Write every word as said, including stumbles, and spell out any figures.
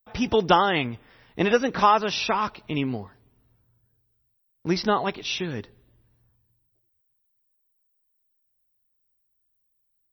people dying, and it doesn't cause us shock anymore. At least not like it should.